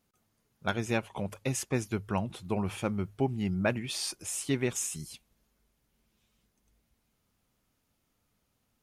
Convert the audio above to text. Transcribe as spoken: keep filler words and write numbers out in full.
La réserve compte espèces de plantes dont le fameux pommier Malus sieversii.